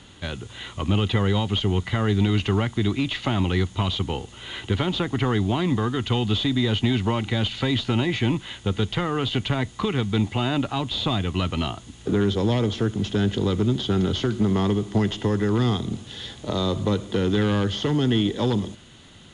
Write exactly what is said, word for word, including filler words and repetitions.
A military officer will carry the news directly to each family if possible. Defense Secretary Weinberger told the C B S News broadcast Face the Nation that the terrorist attack could have been planned outside of Lebanon. There is a lot of circumstantial evidence, and a certain amount of it points toward Iran. Uh, but uh, there are so many elements